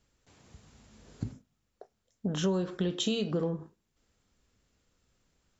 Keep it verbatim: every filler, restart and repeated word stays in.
джой включи игру